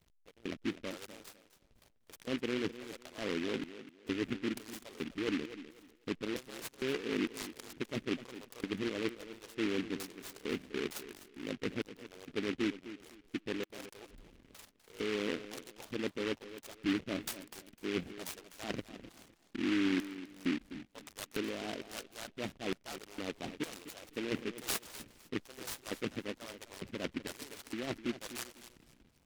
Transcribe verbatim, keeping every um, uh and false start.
Pero él está parado, yo desde ese punto lo entiendo. El problema es que el este caso el porque es igual que el la empresa que tiene que y por lo tanto se le puede utilizar y se le ha faltado la ocasión que no es la cosa que acaba de hacer aplicación y así